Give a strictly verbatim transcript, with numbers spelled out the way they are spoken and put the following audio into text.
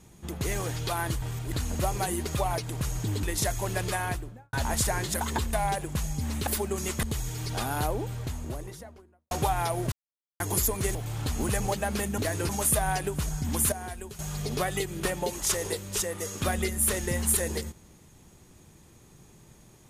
Ewe bani, vama ipwatu, lesha konda nadu, ashanja kutadu, fulu ni au, walisha wau, nakusonge ule mona meno, yalo musalu, musalu, wali mbemo mchele, chele, wali nsele nsele.